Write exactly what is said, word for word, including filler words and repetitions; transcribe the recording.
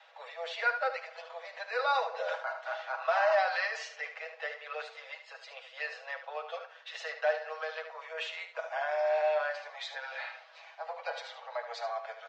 Curioși ta decât în cuvinte de laudă. Mai ales de când te-ai milostivit să-ți înfiezi nepotul și să-i dai numele Cuvioșita. Mai este mișelele. Am făcut acest lucru mai cu seama pentru